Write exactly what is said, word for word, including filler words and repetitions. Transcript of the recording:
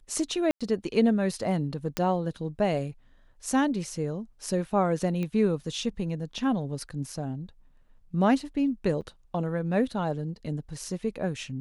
Situated at the innermost end of a dull little bay, Sandyseal, so far as any view of the shipping in the Channel was concerned, might have been built on a remote island in the Pacific Ocean.